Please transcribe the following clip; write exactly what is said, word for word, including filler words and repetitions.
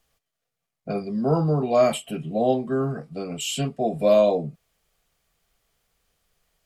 Uh, the murmur lasted longer than a simple vowel.